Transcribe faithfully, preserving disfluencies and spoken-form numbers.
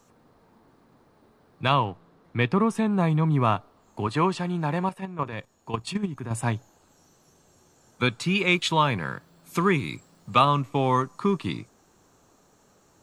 なお、メトロ線内のみはご乗車になれませんのでご注意ください。The ティーエイチ liner three bound for Kuki.